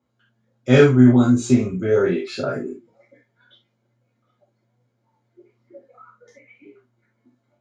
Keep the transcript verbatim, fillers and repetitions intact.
Everyone seemed very excited.